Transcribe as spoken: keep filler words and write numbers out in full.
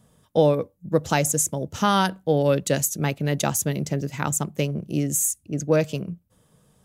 or replace a small part or just make an adjustment in terms of how something is is working.